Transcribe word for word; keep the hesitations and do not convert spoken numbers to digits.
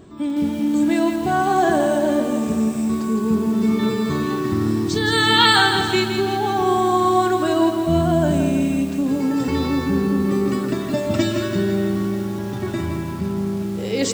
No meu peito já ficou, no meu peito este